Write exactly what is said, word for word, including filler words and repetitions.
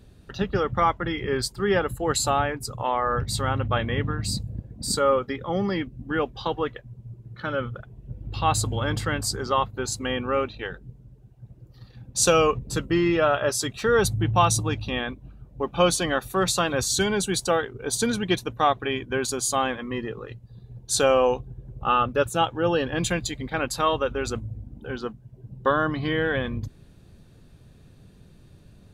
Particular property is three out of four sides are surrounded by neighbors, so the only real public kind of possible entrance is off this main road here. So to be uh, as secure as we possibly can, we're posting our first sign as soon as we start, as soon as we get to the property, there's a sign immediately. So um, that's not really an entrance. You can kind of tell that there's a there's a berm here, and